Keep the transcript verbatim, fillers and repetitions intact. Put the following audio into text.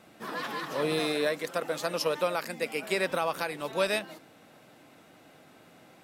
Hoy hay que estar pensando sobre todo en la gente que quiere trabajar y no puede.